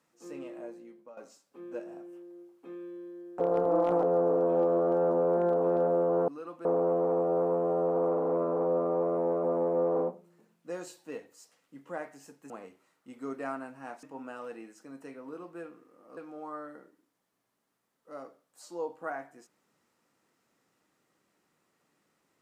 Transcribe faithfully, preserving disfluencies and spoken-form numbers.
Sing it as you buzz the F. A little bit. There's fifths. You practice it this way. You go down and have simple melody. It's going to take a little bit, a bit more uh, slow practice.